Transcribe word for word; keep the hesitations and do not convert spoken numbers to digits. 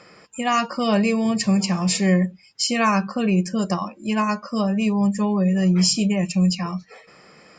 伊拉克利翁城墙是希腊克里特岛伊拉克利翁周围的一系列城墙。